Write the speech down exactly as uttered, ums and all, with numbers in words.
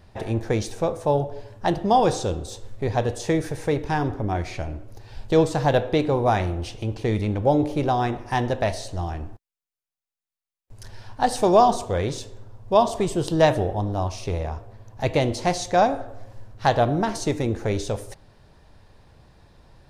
increased footfall, and Morrison's, who had a two for three pound promotion. They also had a bigger range, including the Wonky line and the Best line. As for Raspberries, Raspberries was level on last year. Again, Tesco had a massive increase of